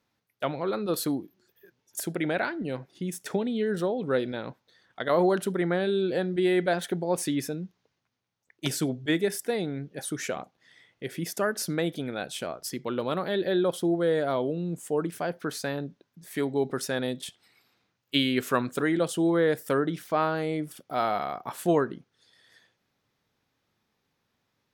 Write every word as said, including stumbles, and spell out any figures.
Estamos hablando de su, su primer año. He's twenty years old right now. Acaba de jugar su primer N B A basketball season. Y su biggest thing es su shot. If he starts making that shot, si por lo menos él, él lo sube a un forty-five percent field goal percentage y from three lo sube thirty-five uh, a forty.